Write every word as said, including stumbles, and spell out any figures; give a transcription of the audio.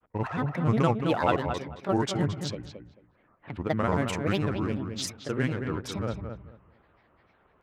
No, no, I don't. Fortunately. The marriage ring rings, the ring of the